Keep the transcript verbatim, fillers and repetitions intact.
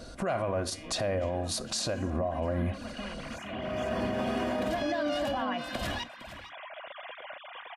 Traveller's tales, said Raleigh.